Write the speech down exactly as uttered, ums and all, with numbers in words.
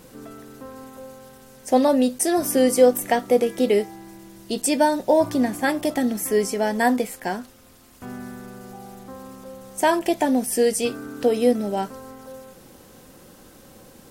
そのみっつの数字を使ってできる一番大きなさんけたの数字は何ですか？さんけたの数字というのは